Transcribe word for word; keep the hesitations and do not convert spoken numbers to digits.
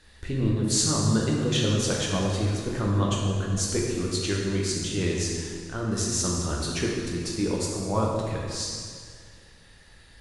Opinion of some, English homosexuality has become much more conspicuous during recent years, and this is sometimes attributed to the Oscar Wilde case.